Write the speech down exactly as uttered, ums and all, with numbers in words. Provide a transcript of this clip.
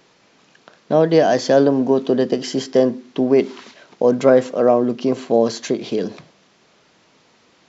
nowadays I seldom go to the taxi stand to wait or drive around looking for a straight hail